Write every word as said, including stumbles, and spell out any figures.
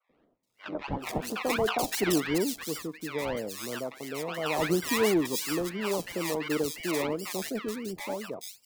Aqui também tá frio, viu? Se você quiser mandar também, a gente usa. Pelo menos uma semana durante o ano, com certeza a gente tá legal.